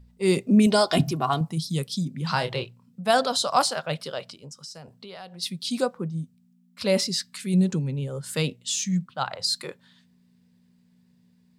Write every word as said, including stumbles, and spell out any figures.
øh, mindede rigtig meget om det hierarki, vi har i dag. Hvad der så også er rigtig, rigtig interessant, det er, at hvis vi kigger på de klassisk kvindedominerede fag, sygeplejerske,